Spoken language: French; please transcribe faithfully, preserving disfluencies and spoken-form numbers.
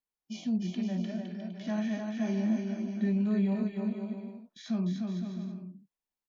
Mission du Canada, Pierre-Jacques Payen de Noyon, Somme.